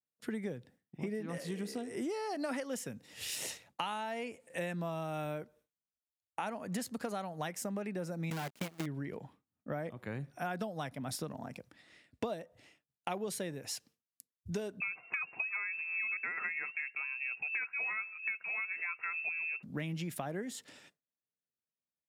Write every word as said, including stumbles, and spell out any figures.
Pretty good. What, he didn't. What did you just say? Yeah. No. Hey, listen. I am. Uh, I don't. Just because I don't like somebody doesn't mean I can't be real. Right. Okay. I don't like him. I still don't like him. But I will say this: the rangy fighters